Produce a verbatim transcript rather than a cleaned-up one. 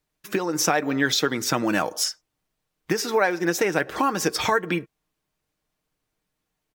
feel inside when you're serving someone else? This is what I was going to say is I promise it's hard to be